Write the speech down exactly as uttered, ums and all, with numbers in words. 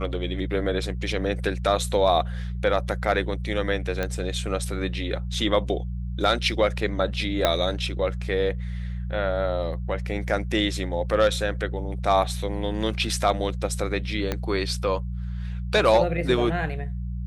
dove devi premere semplicemente il tasto A per attaccare continuamente senza nessuna strategia. Sì, vabbè, lanci qualche magia, lanci qualche, eh, qualche incantesimo, però è sempre con un tasto, non, non ci sta molta strategia in questo. È Però stata presa da devo, un anime.